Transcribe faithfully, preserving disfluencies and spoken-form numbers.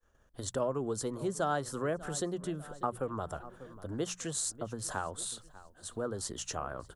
His daughter was in his eyes the representative of her mother, the mistress of his house, as well as his child.